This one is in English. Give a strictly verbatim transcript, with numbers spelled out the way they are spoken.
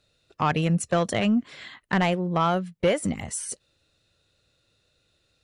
audience building, and I love business.